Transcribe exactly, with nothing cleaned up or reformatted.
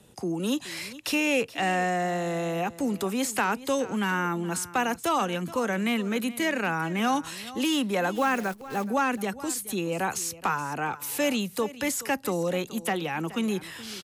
che eh, appunto vi è stato una, una sparatoria ancora nel Mediterraneo. Libia, la guardia, la guardia costiera spara, ferito pescatore italiano. Quindi